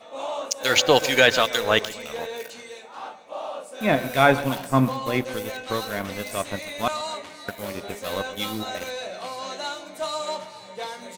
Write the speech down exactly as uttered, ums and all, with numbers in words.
There are still a few guys out there like him, though. Yeah, guys want to come play for this program and this offensive line. They're going to develop you.